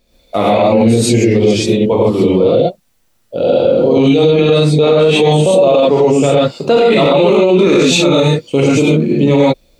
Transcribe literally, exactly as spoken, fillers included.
Ama mesajı başlayıp bakıyorlar. Ee, o yüzden biraz daha şey olsa daha profesyonel. Tabii ama öyle oluyor. Şimdi sonuçta bir